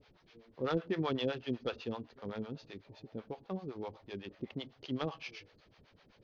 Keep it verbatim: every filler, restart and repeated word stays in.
On a un témoignage d'une patiente quand même, hein, c'est c'est important de voir qu'il y a des techniques qui marchent.